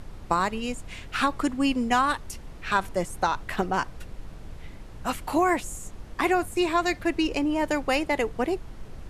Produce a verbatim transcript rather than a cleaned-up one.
bodies, how could we not have this thought come up? Of course. I don't see how there could be any other way that it wouldn't